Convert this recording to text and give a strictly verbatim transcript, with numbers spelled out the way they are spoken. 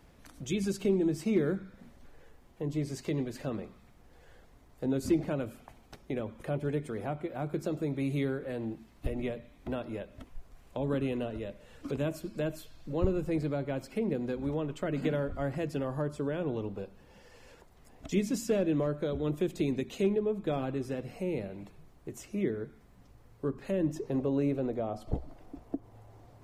Jesus' kingdom is here, and Jesus' kingdom is coming. And those seem kind of, you know, contradictory. How could, how could something be here and, and yet not yet? Already and not yet. But that's that's one of the things about God's kingdom that we want to try to get our, our heads and our hearts around a little bit. Jesus said in Mark one fifteen, the kingdom of God is at hand. It's here. Repent and believe in the gospel.